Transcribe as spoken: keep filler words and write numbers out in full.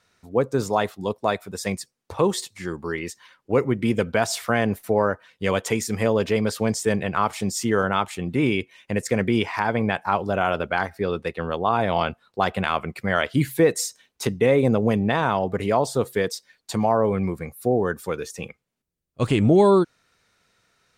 What does life look like for the Saints post Drew Brees? What would be the best friend for, you know, a Taysom Hill, a Jameis Winston, an option C or an option D? And it's going to be having that outlet out of the backfield that they can rely on, like an Alvin Kamara. He fits today in the win now, but he also fits tomorrow and moving forward for this team. Okay, more